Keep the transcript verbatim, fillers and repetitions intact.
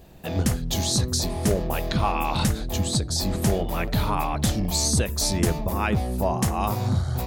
I'm too sexy for my car, too sexy for my car, too sexy by far.